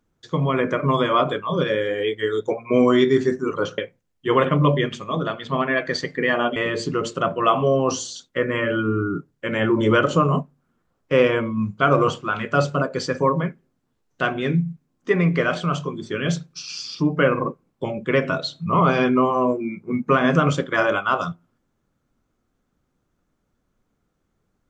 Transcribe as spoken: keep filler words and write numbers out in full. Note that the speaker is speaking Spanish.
es como el eterno debate, ¿no? De, y que con muy difícil respeto. Yo, por ejemplo, pienso, ¿no? De la misma manera que se crea la que si lo extrapolamos en el, en el universo, ¿no? Eh, claro, los planetas para que se formen también tienen que darse unas condiciones súper concretas, ¿no? Eh, no, un planeta no se crea de la nada.